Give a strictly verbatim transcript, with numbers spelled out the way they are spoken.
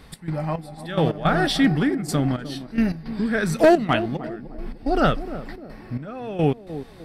The house. Yo, why is she bleeding so much? Mm. Who has? Oh my lord! Hold up! No.